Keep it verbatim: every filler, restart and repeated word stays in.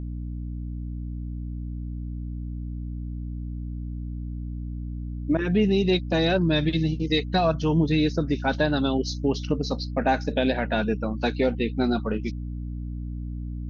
मैं भी नहीं देखता यार, मैं भी नहीं देखता, और जो मुझे ये सब दिखाता है ना, मैं उस पोस्ट को तो सबसे पटाख से पहले हटा देता हूँ ताकि और देखना ना पड़े।